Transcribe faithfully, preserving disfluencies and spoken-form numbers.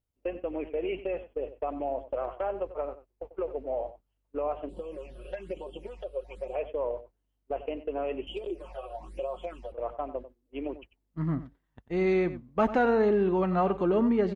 contentos, muy felices, estamos trabajando para hacerlo como lo hacen todos los docentes, por supuesto, porque para eso la gente nos eligió y estamos trabajando, trabajando y mucho. Uh-huh. eh, ¿Va a estar el gobernador Colombi allí